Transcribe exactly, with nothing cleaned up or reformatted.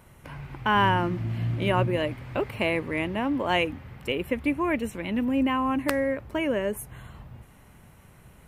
Um, and y'all be like, okay, random, like day fifty-four, just randomly now on her playlist.